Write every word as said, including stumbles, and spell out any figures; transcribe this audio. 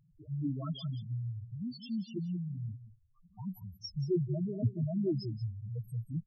who watches you, you see something. Is it double up the numbers?